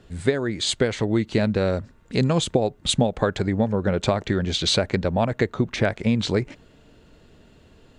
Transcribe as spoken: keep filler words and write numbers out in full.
Very special weekend, uh, in no small, small part to the woman we're going to talk to here in just a second, uh, Monica Kupchak Ainsley.